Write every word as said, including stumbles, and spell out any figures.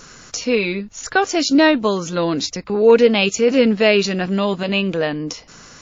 two. Scottish nobles launched a coordinated invasion of northern England.